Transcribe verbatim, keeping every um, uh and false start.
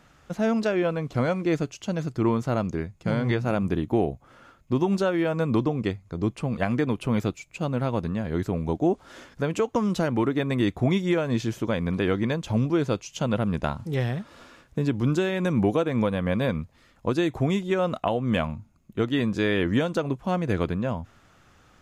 사용자위원은 경영계에서 추천해서 들어온 사람들, 경영계 음. 사람들이고 노동자위원은 노동계, 그러니까 노총, 양대 노총에서 추천을 하거든요. 여기서 온 거고 그다음에 조금 잘 모르겠는 게 공익위원이실 수가 있는데 여기는 정부에서 추천을 합니다. 예. 근데 이제 문제는 뭐가 된 거냐면은 어제 공익위원 아홉 명 여기에 이제 위원장도 포함이 되거든요.